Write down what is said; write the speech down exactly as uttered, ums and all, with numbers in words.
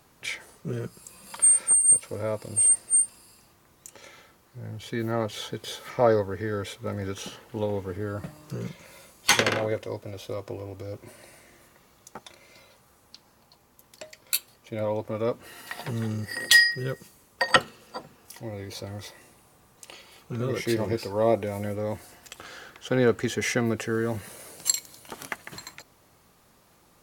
Yeah, that's what happens. And see, now it's it's high over here, so that means it's low over here. Yeah. So now we have to open this up a little bit. See how to open it up? Mm, yep. One of these things. Make sure you don't hit the rod down there though. So I need a piece of shim material.